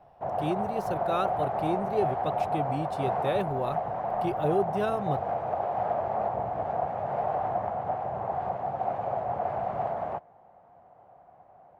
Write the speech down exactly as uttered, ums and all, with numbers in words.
केंद्रीय सरकार और केंद्रीय विपक्ष के बीच ये तय हुआ कि अयोध्या मत